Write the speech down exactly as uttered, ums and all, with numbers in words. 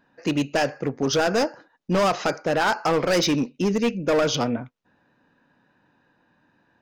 L'activitat proposada no afectarà el règim hídric de la zona.